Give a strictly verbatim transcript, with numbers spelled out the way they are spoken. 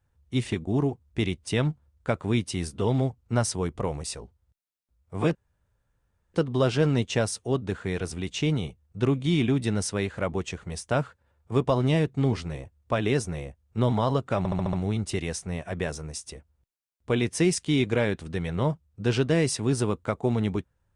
и фигуру перед тем, как выйти из дому на свой промысел. В этот блаженный час отдыха и развлечений другие люди на своих рабочих местах выполняют нужные, полезные, но мало кому интересные обязанности. Полицейские играют в домино, дожидаясь вызова к какому-нибудь